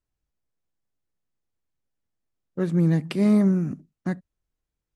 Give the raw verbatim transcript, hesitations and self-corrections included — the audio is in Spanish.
Pues mira que mm,